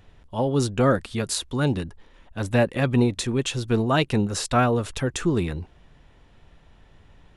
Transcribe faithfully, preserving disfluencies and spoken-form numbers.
All was dark yet splendid, as that ebony to which has been likened the style of Tertullian.